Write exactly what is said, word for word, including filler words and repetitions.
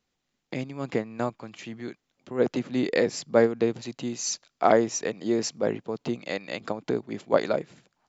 Anyone can now contribute proactively as biodiversity's eyes and ears by reporting an encounter with wildlife.